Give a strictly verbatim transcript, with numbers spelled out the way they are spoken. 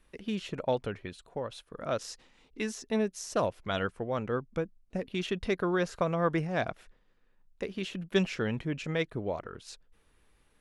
That he should alter his course for us is in itself matter for wonder, but that he should take a risk on our behalf, that he should venture into Jamaica waters,